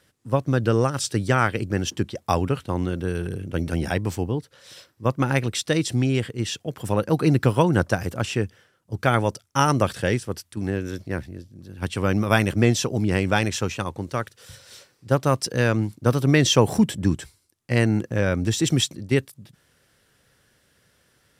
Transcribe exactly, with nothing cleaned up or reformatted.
Wat me de laatste jaren, ik ben een stukje ouder dan, de, dan, dan jij bijvoorbeeld. Wat me eigenlijk steeds meer is opgevallen, ook in de coronatijd. Als je elkaar wat aandacht geeft, wat toen ja, had je weinig mensen om je heen, weinig sociaal contact. Dat dat, um, dat het een mens zo goed doet. En um, dus het is mis, dit...